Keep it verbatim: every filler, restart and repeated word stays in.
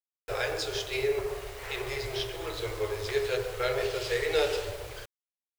einzustehen, in diesen Stuhl symbolisiert hat, weil mich das erinnert